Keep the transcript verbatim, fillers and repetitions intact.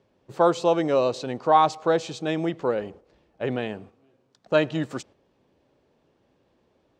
for first loving us. And in Christ's precious name we pray. Amen. Thank you for